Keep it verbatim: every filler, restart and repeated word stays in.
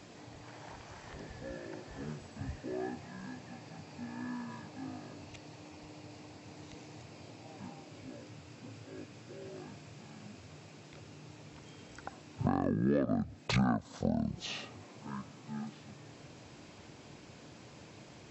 What a difference.